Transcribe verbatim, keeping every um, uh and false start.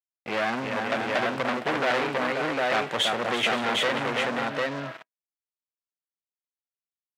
Ayan, magpalitan ko ng kulay, kulay, tapos rotation natin, rotation natin.